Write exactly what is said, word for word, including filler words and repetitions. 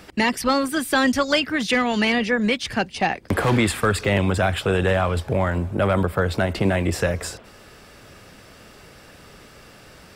Maxwell is the son to Lakers general manager Mitch Kupchak. Kobe's first game was actually the day I was born, November first, nineteen ninety-six.